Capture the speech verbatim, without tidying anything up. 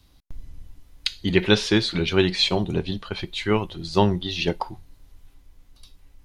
Il est placé sous la juridiction de la ville-préfecture de Zhangjiakou.